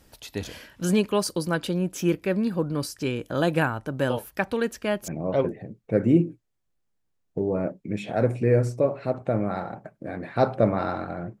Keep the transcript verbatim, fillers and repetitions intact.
čtyři. Vzniklo z označení církevní hodnosti. Legát byl v katolické církvi. هو مش عارف ليه يا اسطى حتى مع يعني حتى مع